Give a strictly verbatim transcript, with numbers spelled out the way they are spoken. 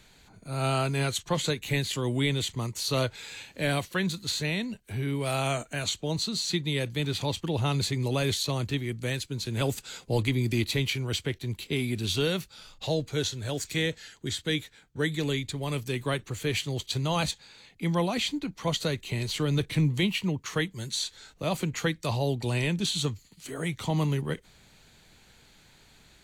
Uh, now, it's Prostate Cancer Awareness Month, so our friends at the S A N, who are our sponsors, Sydney Adventist Hospital, harnessing the latest scientific advancements in health while giving you the attention, respect and care you deserve. Whole person healthcare. We speak regularly to one of their great professionals tonight in relation to prostate cancer and the conventional treatments. They often treat the whole gland. This is a very commonly... Re-